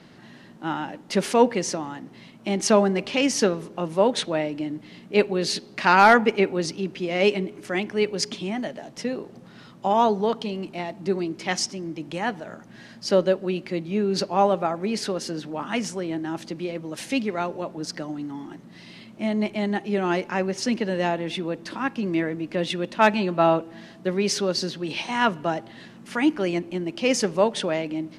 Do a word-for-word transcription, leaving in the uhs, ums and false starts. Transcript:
uh, to focus on. And so in the case of, of Volkswagen, it was CARB, it was E P A, and frankly, it was Canada too, all looking at doing testing together so that we could use all of our resources wisely enough to be able to figure out what was going on. And, and you know, I, I was thinking of that as you were talking, Mary, because you were talking about the resources we have, but frankly, in, in the case of Volkswagen,